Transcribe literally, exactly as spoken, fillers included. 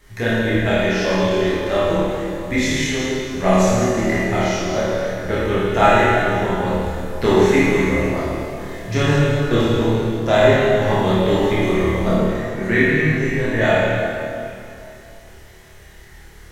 বিজ্ঞান বিভাগের সহযোগী অধ্যাপক বিশিষ্ট রাজনৈতিক ভাষ্যকার ডক্টর তারেক মোহাম্মদ তৌফিকুর রহমান। জনাব অধ্যাপক তারেক মোহাম্মদ তৌফিকুর রহমান রেডিও থেকে